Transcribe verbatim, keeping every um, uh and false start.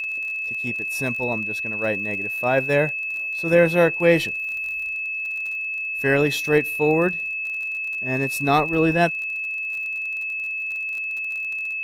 To keep it simple, I'm just going to write negative five there. So there's our equation. Fairly straightforward, and it's not really that